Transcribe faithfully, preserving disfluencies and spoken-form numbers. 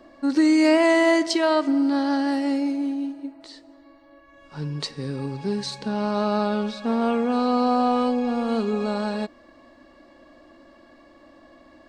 to the edge of night, until the stars are all alight.